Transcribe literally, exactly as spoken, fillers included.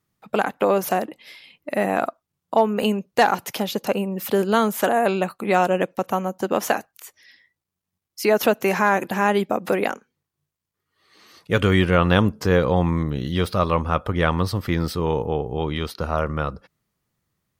populärt. Och så här, eh, om inte att kanske ta in frilansare eller göra det på ett annat typ av sätt. Så jag tror att det här, det här är ju bara början. Ja, du har ju redan nämnt eh, om just alla de här programmen som finns och, och, och just det här med